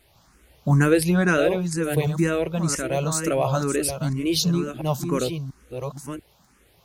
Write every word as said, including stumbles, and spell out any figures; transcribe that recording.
Una vez liberado, fue enviado a organizar a los trabajadores en Nizhny Novgorod.